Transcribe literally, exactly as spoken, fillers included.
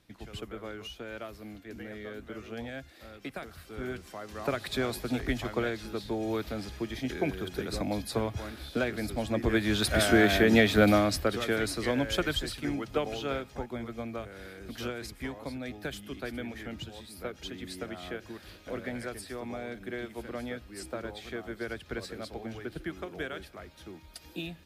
przebywa już razem w jednej drużynie. I tak, w trakcie ostatnich pięciu kolejek zdobył ten zespół dziesięć punktów, tyle samo co Lech, więc można powiedzieć, że spisuje się nieźle na starcie sezonu. Przede wszystkim dobrze Pogoń wygląda w grze z piłką, no i też tutaj my musimy przeciwstawić się organizacjom gry w obronie, starać się wywierać presję na Pogoń, żeby tę piłkę odbierać i